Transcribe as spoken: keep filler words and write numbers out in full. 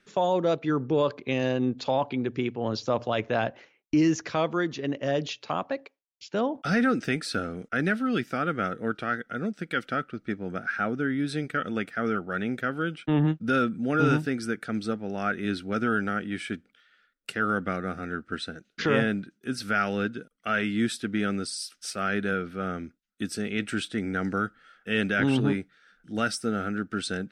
followed up your book and talking to people and stuff like that. Is coverage an edge topic still? I don't think so. I never really thought about or talk. I don't think I've talked with people about how they're using, co- like how they're running coverage. Mm-hmm. The one of mm-hmm. the things that comes up a lot is whether or not you should care about a hundred percent. Sure. And it's valid. I used to be on the side of um, it's an interesting number, and actually mm-hmm. less than a hundred percent